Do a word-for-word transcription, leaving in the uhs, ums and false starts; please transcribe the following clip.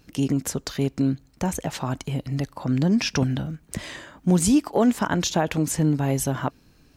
gegenzutreten. Das erfahrt ihr in der kommenden Stunde. Musik- und Veranstaltungshinweise habt